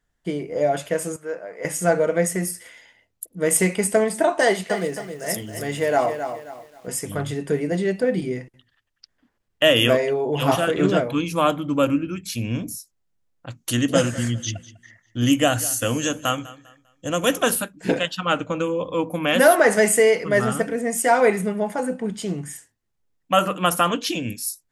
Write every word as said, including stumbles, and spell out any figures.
Que eu acho que essas, essas agora vai ser, vai ser questão estratégica mesmo, né? Sim, Mas geral. Vai ser com a sim. diretoria da diretoria. É, Que eu, vai o, o eu já, Rafa e eu o já tô Léo. enjoado do barulho do Teams. Aquele barulhinho de ligação já tá. Eu não aguento mais ficar ficar em chamada. Quando eu, eu começo Não, mas vai ser, a mas vai ser chamar. presencial, eles não vão fazer por Teams. Mas, mas tá no Teams.